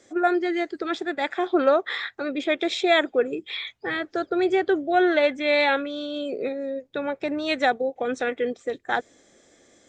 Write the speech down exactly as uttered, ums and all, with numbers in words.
ভাবলাম যে যেহেতু তোমার সাথে দেখা হলো আমি বিষয়টা শেয়ার করি। আহ, তো তুমি যেহেতু বললে যে আমি উম, তোমাকে নিয়ে যাব কনসালটেন্টস এর কাজ,